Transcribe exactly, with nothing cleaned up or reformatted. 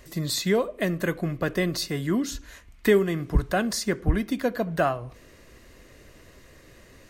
La distinció entre competència i ús té una importància política cabdal.